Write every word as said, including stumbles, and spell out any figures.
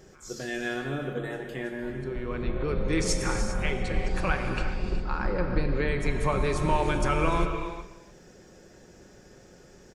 The banana, the banana cannon. Do you any good this time, Agent Clank? I have been waiting for this moment a long